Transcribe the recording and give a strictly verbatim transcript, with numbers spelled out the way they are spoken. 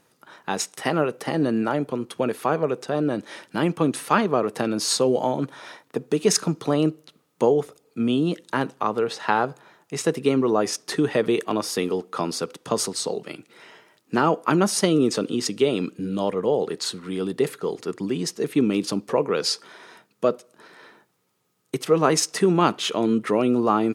as ten out of ten and nine point two five out of ten and nine point five out of ten and so on. The biggest complaint both me and others have is that the game relies too heavy on a single concept puzzle solving. Now, I'm not saying it's an easy game, not at all. It's really difficult, at least if you made some progress. But it relies too much on drawing lines